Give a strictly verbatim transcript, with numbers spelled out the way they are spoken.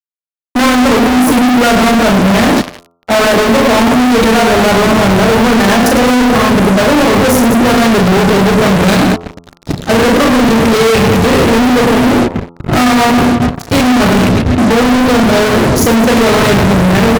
ரொம்ப காம்ப்ளிகேட்டடா விளையாடலாம் பண்ணல, ரொம்ப நேச்சுரலா காமிக்கிறதுக்காக நான் ரொம்ப சிம்பிளா தான் இந்த போர்டு வந்து பண்றேன். அதுக்கப்புறம் கொஞ்சம் பிளே எடுத்துட்டு ரெண்டு பக்கம் போர்டு அந்த சென்டர்ல எடுத்துக்கிறேன்.